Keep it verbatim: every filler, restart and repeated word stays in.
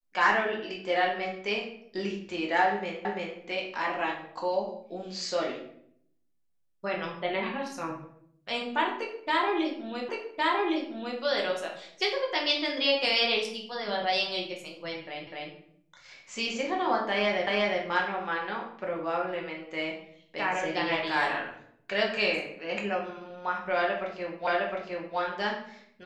Carol literalmente, literalmente arrancó un sol. Bueno, tenés razón. En parte, Carol es muy, Carol es muy poderosa. Siento que también tendría que ver el tipo de batalla en el que se encuentren. Si hiciera una batalla de, batalla de mano a mano, probablemente Carol vencería a ganaría. Carol. Creo que es lo más probable porque, porque Wanda